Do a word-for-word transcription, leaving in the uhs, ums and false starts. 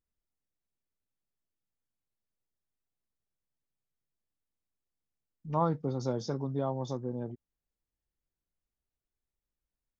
No, y pues a saber si algún día vamos a tener.